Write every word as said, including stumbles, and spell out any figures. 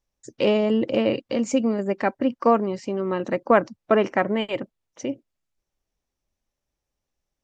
El, eh, el signo es de Capricornio, si no mal recuerdo, por el carnero, ¿sí?